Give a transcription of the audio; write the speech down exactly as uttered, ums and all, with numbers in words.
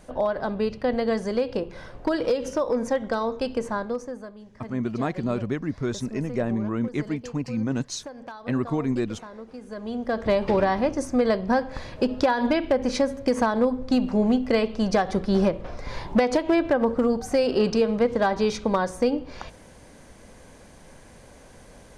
और अंबेडकर नगर जिले के कुल एक सौ उनसठ गाँव के किसानों से जमीन खरीदी I mean, but to make a note of every person in a gaming room every twenty minutes and recording their किसानों की जमीन का क्रय हो रहा है, जिसमें लगभग इक्यानवे प्रतिशत किसानों की भूमि क्रय की जा चुकी है। बैठक में प्रमुख रूप से एडीएम वित्त राजेश कुमार सिंह,